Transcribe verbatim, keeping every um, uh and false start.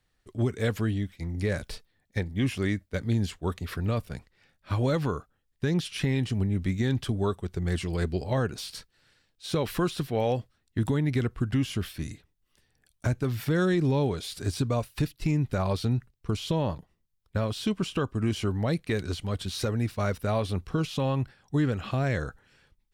whatever you can get. And usually that means working for nothing. However, things change when you begin to work with the major label artist. So first of all, you're going to get a producer fee. At the very lowest, it's about fifteen thousand dollars per song. Now, a superstar producer might get as much as seventy-five thousand dollars per song or even higher.